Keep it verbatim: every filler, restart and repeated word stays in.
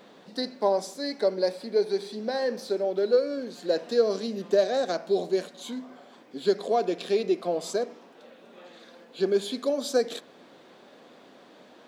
De pensée, comme la philosophie même, selon Deleuze, la théorie littéraire a pour vertu, je crois, de créer des concepts. Je me suis consacré